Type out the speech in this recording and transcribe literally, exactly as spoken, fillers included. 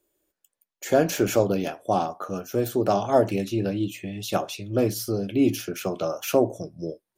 全齿兽的演化可追溯到二叠纪的一群小型类似立齿兽的兽孔目。